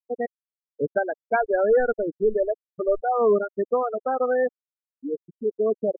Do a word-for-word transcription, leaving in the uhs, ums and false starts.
Está la calle abierta, el cielo explotado durante toda la tarde. diecisiete ocho